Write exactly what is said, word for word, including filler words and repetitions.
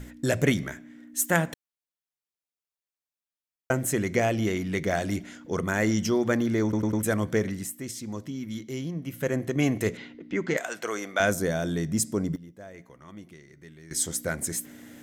La prima, state legali e illegali. Ormai i giovani le usano per gli stessi motivi e indifferentemente, più che altro in base alle disponibilità economiche delle sostanze.